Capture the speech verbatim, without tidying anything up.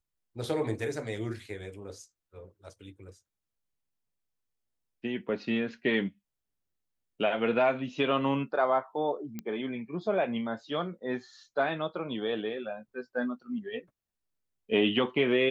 No solo me interesa, me urge ver los, lo- las películas. Sí, pues sí, es que la verdad hicieron un trabajo increíble. Incluso la animación está en otro nivel, ¿eh? La neta está en otro nivel. Eh, yo quedé